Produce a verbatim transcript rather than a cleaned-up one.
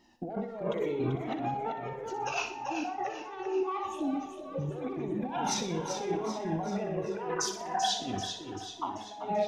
What do you want to eat? That's it. That's it.